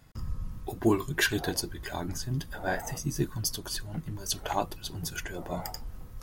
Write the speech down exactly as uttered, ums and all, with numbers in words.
Obwohl Rückschritte zu beklagen sind, erweist sich diese Konstruktion im Resultat als unzerstörbar.